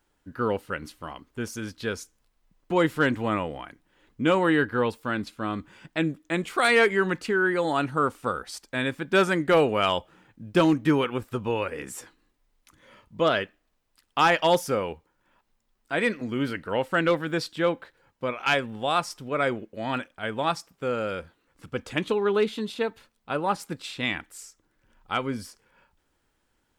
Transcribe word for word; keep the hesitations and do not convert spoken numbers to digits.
girlfriends from. This is just boyfriend one oh one. Know where your girlfriend's from, and, and try out your material on her first. And if it doesn't go well, don't do it with the boys. But I also, I didn't lose a girlfriend over this joke, but I lost what I wanted. I lost the the potential relationship. I lost the chance. I was,